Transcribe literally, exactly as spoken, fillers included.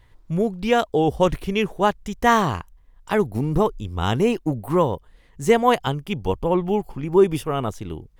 মোক দিয়া ঔষধখিনিৰ সোৱাদ তিতা আৰু গোন্ধ ইমানেই উগ্ৰ যে মই আনকি বটলবোৰ খুলিবই বিচৰা নাছিলোঁ।